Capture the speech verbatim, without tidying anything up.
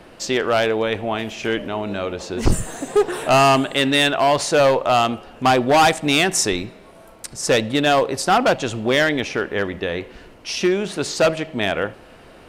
See it right away, Hawaiian shirt, no one notices. um, and then also, um, my wife, Nancy, said, you know, it's not about just wearing a shirt every day. Choose the subject matter